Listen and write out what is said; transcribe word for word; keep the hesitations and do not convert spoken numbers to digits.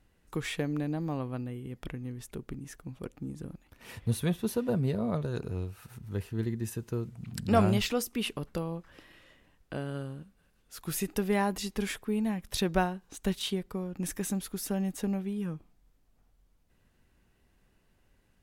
košem nenamalovaný je pro ně vystoupení z komfortní zóny. No svým způsobem jo, ale ve chvíli, kdy se to dá... No mně šlo spíš o to uh, zkusit to vyjádřit trošku jinak. Třeba stačí jako dneska jsem zkusil něco novýho.